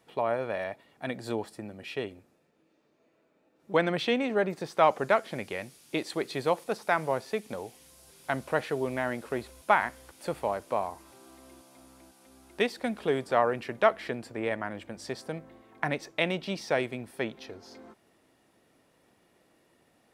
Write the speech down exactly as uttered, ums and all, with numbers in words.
supply of air and exhausting the machine. When the machine is ready to start production again, it switches off the standby signal and pressure will now increase back to five bar. This concludes our introduction to the air management system and its energy saving features.